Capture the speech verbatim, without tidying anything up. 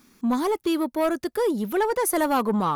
மாலத்தீவு போறதுக்கு இவ்வளவுதான் செலவாகுமா?